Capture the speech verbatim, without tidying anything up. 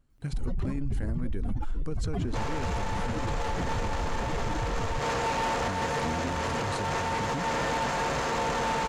Just a plain family dinner, but such as it is.